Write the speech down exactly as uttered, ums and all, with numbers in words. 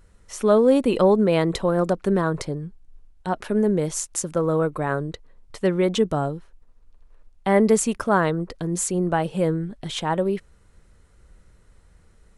Slowly the old man toiled up the mountain, up from the mists of the lower ground to the ridge above, and as he climbed, unseen by him, a shadowy